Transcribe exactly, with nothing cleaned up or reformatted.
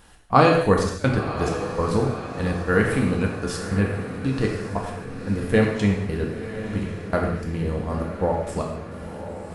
I, of course, assented to this proposal, and in very few minutes the sun had completely taken off, and the famishing native began having his meal on the raw flesh.